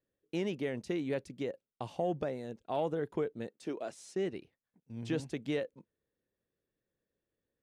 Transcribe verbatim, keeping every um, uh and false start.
any guarantee, you have to get a whole band, all their equipment to a city mm-hmm. just to get